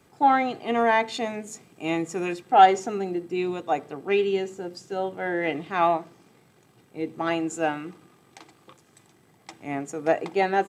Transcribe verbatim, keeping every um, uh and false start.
chlorine interactions, and so there's probably something to do with like the radius of silver and how it binds them. And so that, again, that's